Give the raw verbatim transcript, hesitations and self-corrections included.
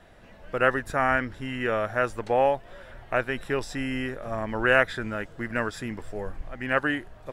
But every time he uh, has the ball, I think he'll see um, a reaction like we've never seen before. I mean, every